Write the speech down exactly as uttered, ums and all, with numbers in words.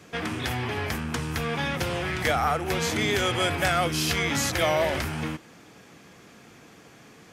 God was here, but now she's gone.